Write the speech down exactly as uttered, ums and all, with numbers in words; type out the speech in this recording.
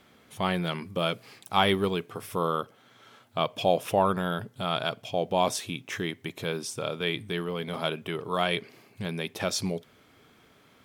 find them. But I really prefer uh, Paul Farner uh, at Paul Boss Heat Treat because uh, they, they really know how to do it right, and they test multiple